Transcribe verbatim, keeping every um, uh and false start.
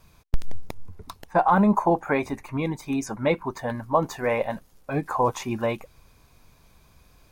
The unincorporated communities of Mapleton, Monterey, and Okauchee Lake